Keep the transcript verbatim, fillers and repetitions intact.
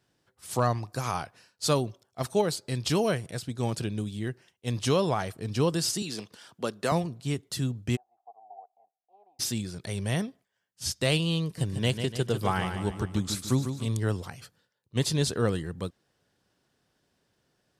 from God. So, of course, enjoy as we go into the new year. Enjoy life. Enjoy this season, but don't get too busy for the Lord in any season. Amen. Staying connected, connected to the vine, vine will produce fruit in your life. Mentioned this earlier, but